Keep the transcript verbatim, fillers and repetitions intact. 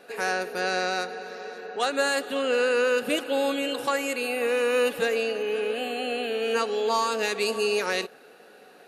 حافا وما تنفقوا من خير فإن الله به عليم.